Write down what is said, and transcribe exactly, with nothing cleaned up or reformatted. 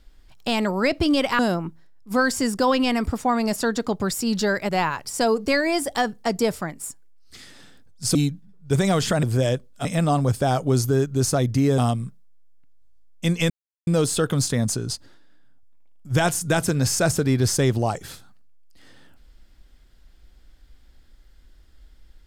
and ripping it out versus going in and performing a surgical procedure at that. So there is a, a difference. So the, the thing I was trying to vet, I end on with that was the this idea um, in, in in those circumstances, that's that's a necessity to save life.